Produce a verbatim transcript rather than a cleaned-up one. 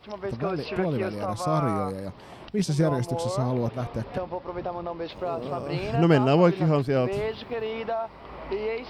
puolivälierä-sarjoja. Ja missä järjestyksessä haluat lähteä? No mennään vaikka ihan sieltä